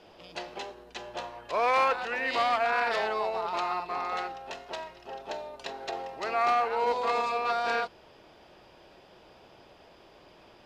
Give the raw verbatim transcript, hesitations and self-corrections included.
A dream I had on my mind when I woke up.